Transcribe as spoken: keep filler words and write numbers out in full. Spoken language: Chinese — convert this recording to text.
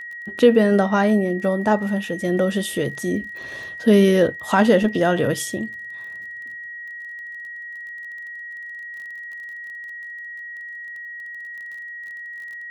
这边的话一年中大部分时间都是雪季，所以滑雪是比较流行。